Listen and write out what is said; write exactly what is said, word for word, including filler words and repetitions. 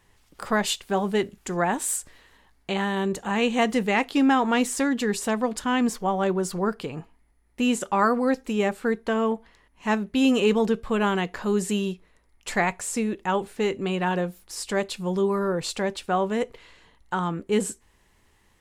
crushed velvet dress, and I had to vacuum out my serger several times while I was working. These are worth the effort, though. Have being able to put on a cozy tracksuit outfit made out of stretch velour or stretch velvet um, is